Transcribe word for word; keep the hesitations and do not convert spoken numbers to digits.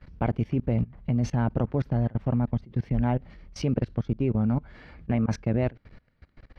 participen en esa propuesta de reforma constitucional siempre es positivo, ¿no? No hay más que ver